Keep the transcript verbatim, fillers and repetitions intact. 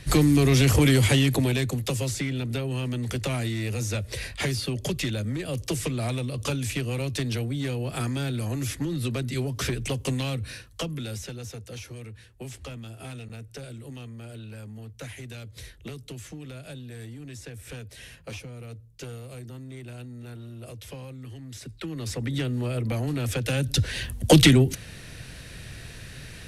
روجي خولي يحييكم وإليكم. تفاصيل نبدأها من قطاع غزة، حيث قتل مئة طفل على الأقل في غارات جوية وأعمال عنف منذ بدء وقف إطلاق النار قبل ثلاثة أشهر، وفق ما أعلنت الأمم المتحدة للطفولة اليونيسف. أشارت أيضا إلى أن الأطفال هم ستون صبيا وأربعون فتاة قتلوا.